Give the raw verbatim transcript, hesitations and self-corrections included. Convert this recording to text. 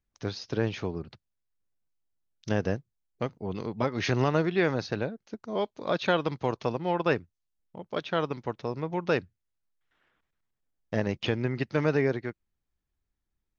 Doctor Strange olurdum. Neden? Bak onu bak ışınlanabiliyor mesela. Tık hop açardım portalımı oradayım. Hop açardım portalımı buradayım. Yani kendim gitmeme de gerek yok.